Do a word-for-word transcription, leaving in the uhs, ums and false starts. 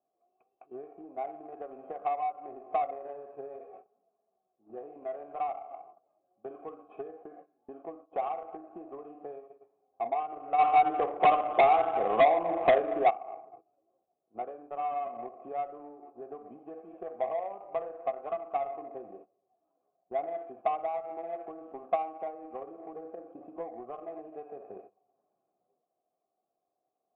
Eighty nine में जब इंतखाबात में हिस्सा ले रहे थे, यही नरेंद्र बिल्कुल छह फीट बिल्कुल चार फीट की दूरी पे अमानुल्लाह खान के ऊपर पांच राउंड फायर किया। नरेंद्र, मुखियालू, ये जो बीजेपी के बहुत बड़े सरगर्म कारकुन थे, ये यानी फिसादात में कोई सुल्तान शाही गौरीपुरे से किसी को गुजरने नहीं देते थे।